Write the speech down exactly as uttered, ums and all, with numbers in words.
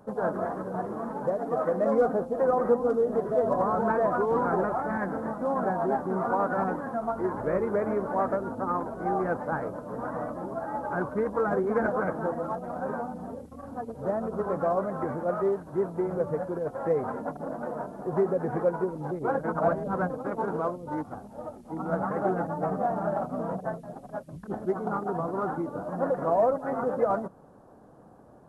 And then you have to sit it also because it is to understand that this important is very, very important from India's side. And people are eager to accept it. Then it is the government difficulty, this being a secular state. This is the difficulty will be. But you have accepted Bhagavad Gita. In your secular state. Speaking on the Bhagavad Gita. The government is the